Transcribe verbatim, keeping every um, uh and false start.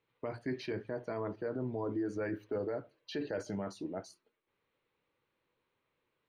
وقتی یک شرکت عملکرد مالی ضعیف دارد چه کسی مسئول است؟